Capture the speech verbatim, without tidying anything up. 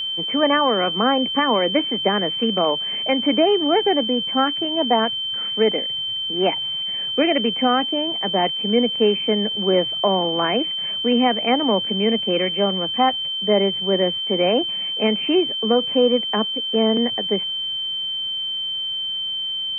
To an hour of Mind Power, this is Donna Sebo, and today we're going to be talking about critters. Yes, we're going to be talking about communication with all life. We have animal communicator Joan Raquette that is with us today, and she's located up in the